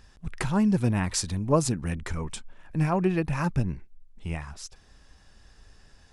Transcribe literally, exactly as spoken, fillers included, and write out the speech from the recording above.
"What kind of an accident was it, Redcoat, and how did it happen?" he asked.